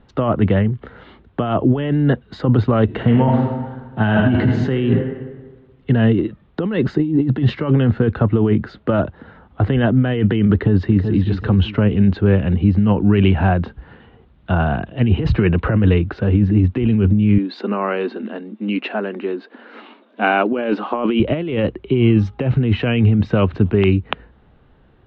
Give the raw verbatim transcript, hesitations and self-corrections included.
start the game. But when Szoboszlai came off, uh, you could see, you know, Dominic's he's been struggling for a couple of weeks, but I think that may have been because he's he's just come straight into it and he's not really had uh, any history in the Premier League. So he's he's dealing with new scenarios and, and new challenges. Uh, whereas Harvey Elliott is definitely showing himself to be